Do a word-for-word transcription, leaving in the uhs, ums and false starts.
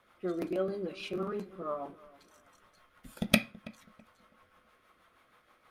to revealing the shimmering pearl.